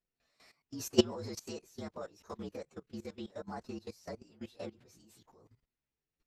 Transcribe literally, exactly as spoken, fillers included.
The statement also states Singapore is committed to preserving a multiracial society in which every person is equal.